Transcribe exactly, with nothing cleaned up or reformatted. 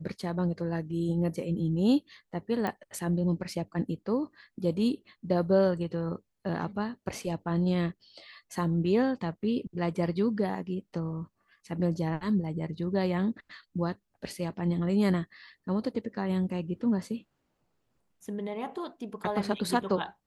bercabang gitu lagi ngerjain ini, tapi la- sambil mempersiapkan itu jadi double gitu eh, apa persiapannya sambil tapi belajar juga gitu. Sambil jalan belajar juga yang buat persiapan yang lainnya. Nah, kamu tuh tipikal yang kayak gitu nggak sih? Sebenarnya tuh tipe Atau kalian kayak gitu, satu-satu? Kak.